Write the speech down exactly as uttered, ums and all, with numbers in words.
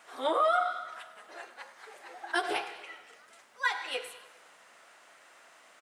Huh? Okay, let me explain.